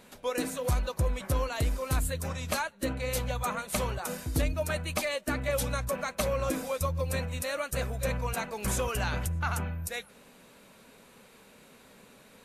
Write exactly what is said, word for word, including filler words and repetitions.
Por eso ando con mi tola y con la seguridad de que ellas bajan sola. Tengo más etiqueta que una Coca-Cola y juego con el dinero, antes jugué con la consola.